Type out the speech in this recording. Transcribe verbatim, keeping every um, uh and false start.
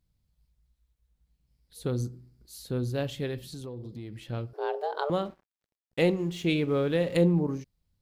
Söz Sözler şerefsiz oldu diye bir şarkı vardı ama en şeyi böyle en vurucu